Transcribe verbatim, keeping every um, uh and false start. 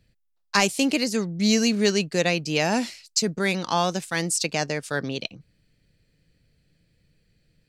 I think it is a really, really good idea to bring all the friends together for a meeting.